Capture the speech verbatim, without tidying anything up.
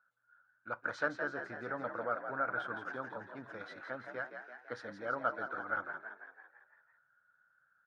Los presentes decidieron aprobar una resolución con quince exigencias que se enviaron a Petrogrado.